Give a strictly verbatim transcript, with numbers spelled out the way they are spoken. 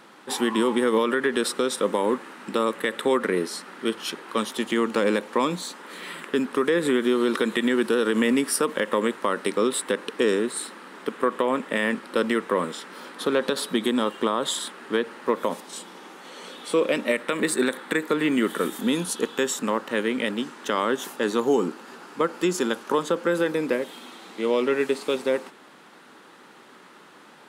In this video we have already discussed about the cathode rays, which constitute the electrons. In today's video we will continue with the remaining subatomic particles, that is the proton and the neutrons. So let us begin our class with protons. So an atom is electrically neutral, means it is not having any charge as a whole, but these electrons are present in that. We have already discussed that.